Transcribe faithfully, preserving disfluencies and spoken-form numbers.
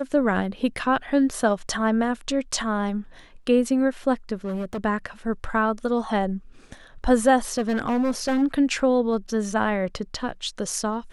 of the ride, he caught himself time after time gazing reflectively at the back of her proud little head, possessed of an almost uncontrollable desire to touch the soft